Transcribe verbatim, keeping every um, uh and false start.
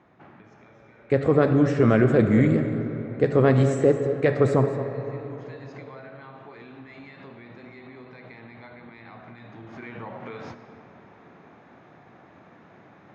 quatre-vingt-douze chemin Le Faguille, quatre-vingt-dix-sept quatre cents